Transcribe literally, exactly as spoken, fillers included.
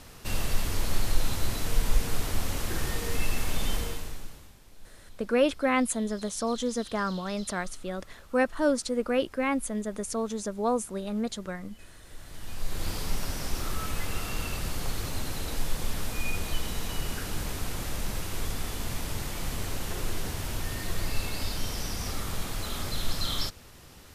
The great-grandsons of the soldiers of Galmoy and Sarsfield were opposed to the great-grandsons of the soldiers of Wolseley and Mitchelburn.